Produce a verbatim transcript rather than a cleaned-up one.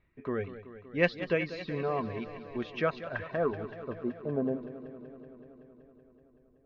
Agree. Yesterday's tsunami was just a herald of the imminent